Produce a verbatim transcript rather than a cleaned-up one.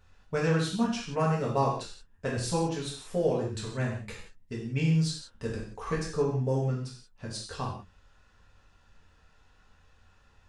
When there is much running about and the soldiers fall into rank, it means that the critical moment has come.